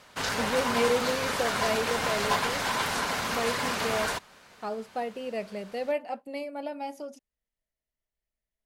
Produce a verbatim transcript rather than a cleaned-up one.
ये मेरे लिए सरप्राइज है पहले से। भाई ठीक है, हाउस पार्टी रख लेते हैं, बट अपने मतलब मैं सोच